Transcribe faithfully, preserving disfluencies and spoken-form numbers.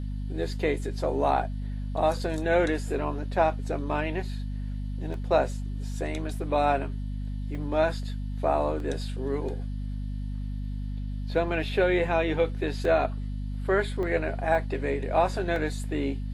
In this case, it's a lot. Also notice that on the top it's a minus and a plus, the same as the bottom. You must follow this rule. So I'm going to show you how you hook this up. First, we're going to activate it. Also notice the